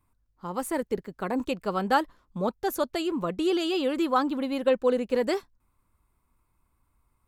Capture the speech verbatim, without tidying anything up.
அவசரத்திற்கு கடன் கேட்க வந்தால் மொத்த சொத்தையும் வட்டியிலேயே எழுதி வாங்கி விடுவீர்கள் போலிருக்கிறது.